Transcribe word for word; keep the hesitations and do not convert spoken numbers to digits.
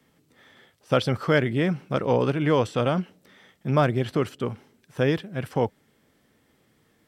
Þar sem hvergi var óður ljósara en margir þurftu. Þeir er fólk.